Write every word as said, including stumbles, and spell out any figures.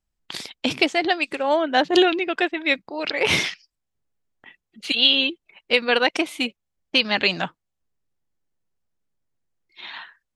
Es que esa es la microondas, es lo único que se me ocurre. Sí, en verdad que sí. Sí, me rindo.